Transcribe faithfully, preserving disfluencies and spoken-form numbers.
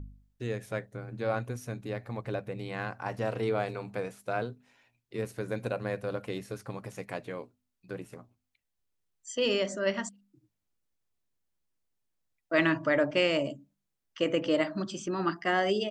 Sí, exacto. Yo antes sentía como que la tenía allá arriba en un pedestal y después de enterarme de todo lo que hizo es como que se cayó durísimo. Sí, eso es así. Bueno, espero que, que te quieras muchísimo más cada día